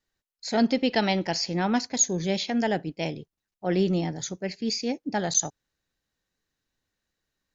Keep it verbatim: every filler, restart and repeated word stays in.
Són típicament carcinomes que sorgeixen de l'epiteli o línia de superfície de la zona.